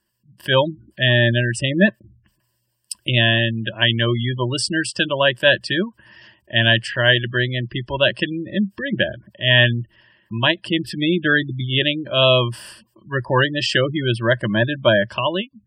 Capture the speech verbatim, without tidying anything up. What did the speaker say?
film and entertainment. And I know you, the listeners, tend to like that too. And I try to bring in people that can bring that. And Mike came to me during the beginning of recording this show. He was recommended by a colleague.